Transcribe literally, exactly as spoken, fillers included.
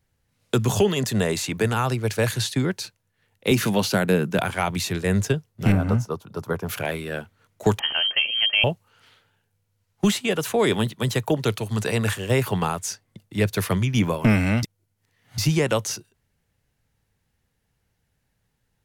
Het begon in Tunesië. Ben Ali werd weggestuurd. Even was daar de, de Arabische lente. Nou ja, mm-hmm. dat, dat, dat werd een vrij uh, kort. Hoe zie je dat voor je? Want, want jij komt er toch met enige regelmaat. Je hebt er familie wonen. Mm-hmm. Zie jij dat